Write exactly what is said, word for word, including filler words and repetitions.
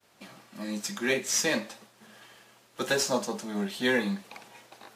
and it's a great scent. But that's not what we were hearing.